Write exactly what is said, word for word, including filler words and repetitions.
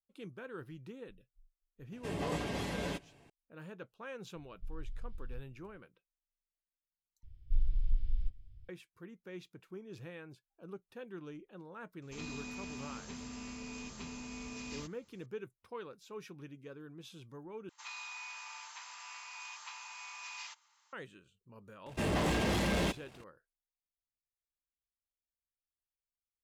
like him better if he did, if he were more like his, and I had to plan somewhat for his comfort and enjoyment. He placed his pretty face between his hands and looked tenderly and laughingly into her troubled eyes. They were making a bit of toilet sociably together in Missus Baroda's surprises, ma belle, he said to her.